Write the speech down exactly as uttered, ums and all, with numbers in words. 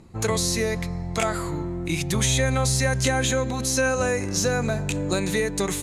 trosiek prachu. Ich duše nosia ťažobu celej zeme, len vietor v